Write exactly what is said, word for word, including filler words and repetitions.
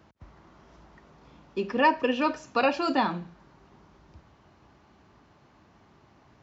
игра прыжок с парашютом